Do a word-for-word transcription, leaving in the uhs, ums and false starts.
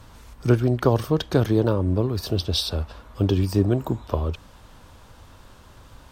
Rydw i'n gorfod gyrru yn aml wythnos nesaf, ond dydw i ddim yn gwybod